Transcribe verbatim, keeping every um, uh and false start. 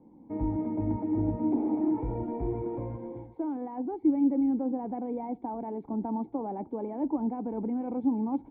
Son las dos y veinte minutos de la tarde, ya a esta hora les contamos toda la actualidad de Cuenca, pero primero resumimos